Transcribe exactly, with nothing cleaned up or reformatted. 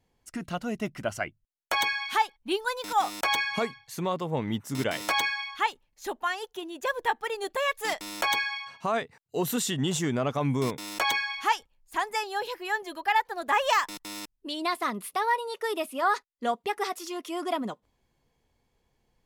つく例えてください。はい、リンゴにこ。はい、スマートフォンみっつぐらい。はい、ショパン一斤にジャムたっぷり塗ったやつ。はい、お寿司にじゅうななかんぶん。はい、さんぜんよんひゃくよんじゅうごカラットのダイヤ。皆さん伝わりにくいですよ。ろっぴゃくはちじゅうきゅうグラムの